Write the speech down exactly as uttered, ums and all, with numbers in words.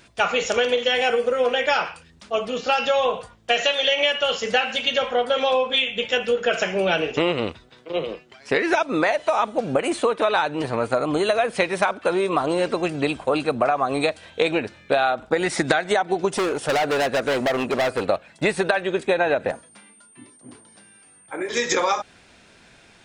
काफी समय मिल जाएगा रूबरू होने का, और दूसरा जो पैसे मिलेंगे तो सिद्धार्थ जी की जो प्रॉब्लम है वो भी दिक्कत दूर कर सकूंगा। सेठी साहब, मैं तो आपको बड़ी सोच वाला आदमी समझता था, मुझे लगा सेठी साहब कभी मांगेंगे तो कुछ दिल खोल के बड़ा मांगेंगे। एक मिनट, पहले सिद्धार्थ जी आपको कुछ सलाह देना चाहते हैं, एक बार उनके पास चलता हूँ। जी सिद्धार्थ जी, कुछ कहना चाहते हैं? अनिल जी, जवाब